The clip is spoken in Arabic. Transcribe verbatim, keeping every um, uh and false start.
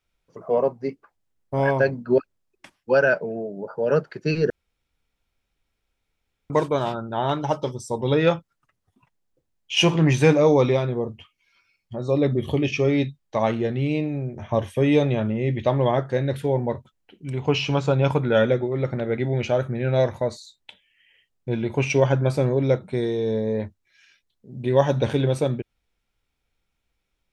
في الحوارات دي، اه. محتاج ورق وحوارات كتير. برضه انا عن- أنا عندي حتى في الصيدليه الشغل مش زي الاول يعني برضه. عايز اقول لك بيدخل لي شويه عيانين حرفيا، يعني ايه، بيتعاملوا معاك كانك سوبر ماركت. اللي يخش مثلا ياخد العلاج ويقول لك انا بجيبه مش عارف منين ارخص. اللي يخش واحد مثلا يقول لك إيه، جه واحد داخل لي مثلا